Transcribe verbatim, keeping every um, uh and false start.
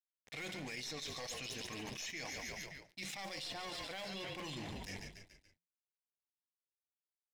redueix els costos de producció i fa baixar el preu del producte.